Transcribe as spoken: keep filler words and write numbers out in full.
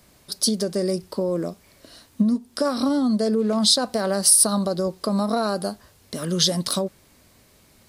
Partito dell'icolo, nuccaran de lo lancia per la samba do camarada, per lo gentrau.